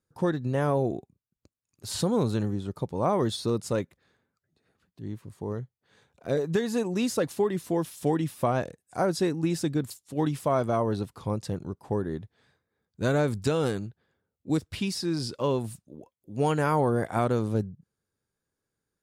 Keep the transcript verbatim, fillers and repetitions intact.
recorded now. Some of those interviews are a couple hours, so it's like three, four, four. Uh, there's at least like forty-four, forty-five. I would say at least a good forty-five hours of content recorded that I've done with pieces of one hour out of a